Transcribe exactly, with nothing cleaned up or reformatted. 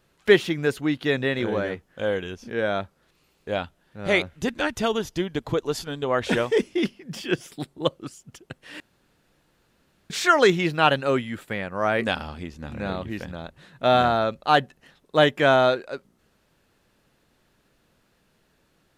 fishing this weekend anyway. There, there it is. Yeah. Yeah. Uh, hey, didn't I tell this dude to quit listening to our show? He just loves to. Surely he's not an O U fan, right? No, he's not. No, an O U he's fan. not. Uh, no. I like uh,